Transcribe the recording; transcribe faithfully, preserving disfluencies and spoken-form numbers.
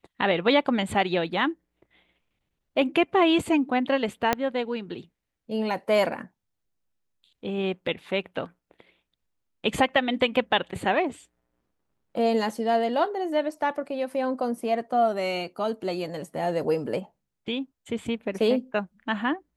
A ver, voy a comenzar yo ya. ¿En qué país se encuentra el estadio de Wembley? Inglaterra. Eh, perfecto. ¿Exactamente en qué parte, sabes? En la ciudad de Londres debe estar porque yo fui a un concierto de Coldplay en el estadio de Wembley. Sí, sí, sí, Sí, perfecto. Ajá.